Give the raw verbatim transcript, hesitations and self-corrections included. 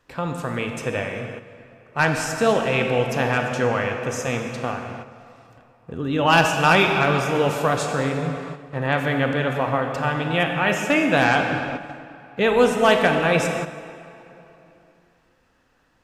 Come from me today. I'm still able to have joy at the same time. Last night I was a little frustrated and having a bit of a hard time, and yet I say that it was like a nice